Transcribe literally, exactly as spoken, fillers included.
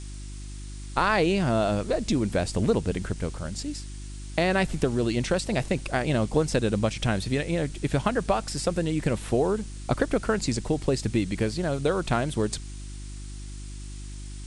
I uh, do invest a little bit in cryptocurrencies, and I think they're really interesting. I think, uh, you know, Glenn said it a bunch of times. If you, you know, if a hundred bucks is something that you can afford, a cryptocurrency is a cool place to be because, you know, there are times where it's